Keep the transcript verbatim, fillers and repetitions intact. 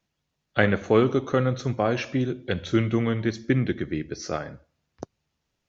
Eine Folge können zum Beispiel Entzündungen des Bindegewebes sein.